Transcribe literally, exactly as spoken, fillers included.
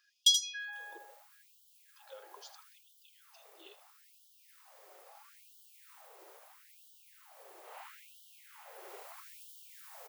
Girare costantemente avanti e indietro.